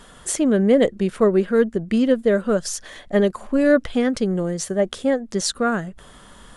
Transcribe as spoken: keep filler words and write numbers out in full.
seem a minute before we heard the beat of their hoofs and a queer panting noise that I can't describe.